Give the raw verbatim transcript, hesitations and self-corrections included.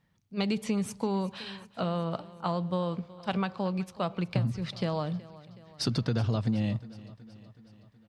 medicínsku alebo farmakologickú aplikáciu v tele. Sú to teda hlavne